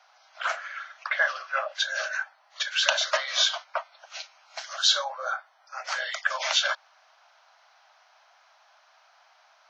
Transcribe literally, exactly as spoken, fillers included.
Okay, we've got uh, two sets of these, a silver and a gold set.